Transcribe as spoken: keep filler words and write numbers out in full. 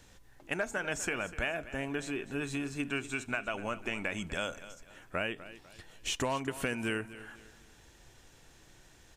And that's not necessarily a bad thing. There's just, there's just, there's just not that one thing that he does, right? Strong defender.